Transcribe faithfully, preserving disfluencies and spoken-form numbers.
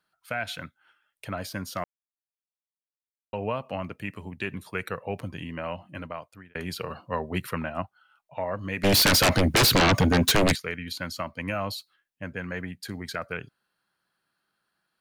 fashion. Can I send some follow up on the people who didn't click or open the email in about three days or, or a week from now? Or maybe you send something this month and then two weeks later you send something else. And then maybe two weeks after